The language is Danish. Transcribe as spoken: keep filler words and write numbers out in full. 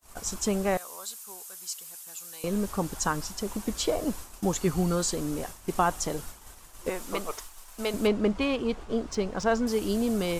så tænker jeg også på, at vi skal have personale med kompetence til at kunne betjene måske hundrede senge mere. Det er bare et tal. Øh, men, men, men, men det er et, en ting. Og så er jeg sådan set enig med,